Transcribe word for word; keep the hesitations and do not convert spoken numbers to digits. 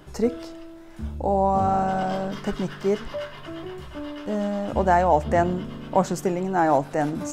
Trykk og teknikker, og det er jo alltid en, årsutstillingen er jo alltid en